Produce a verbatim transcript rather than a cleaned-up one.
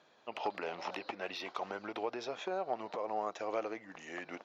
Un problème, vous dépénalisez quand même le droit des affaires en nous parlant à intervalles réguliers de